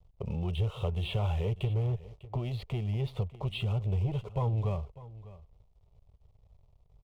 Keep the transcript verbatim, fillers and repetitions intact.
مجھے خدشہ ہے کہ میں کوئز کے لیے سب کچھ یاد نہیں رکھ پاؤں گا۔